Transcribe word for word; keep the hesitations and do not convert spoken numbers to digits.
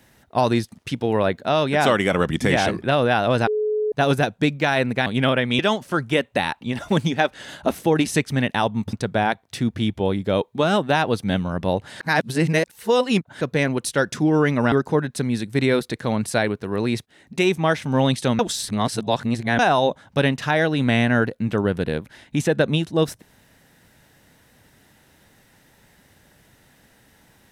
all these people were like, oh, yeah. It's already got a reputation. Yeah, oh, yeah, that was that, that was that big guy and the guy. You know what I mean? You don't forget that. You know, when you have a forty-six minute album to back two people, you go, well, that was memorable. I was in it fully. The band would start touring around. We recorded some music videos to coincide with the release. Dave Marsh from Rolling Stone was well, but entirely mannered and derivative. He said that Meatloaf's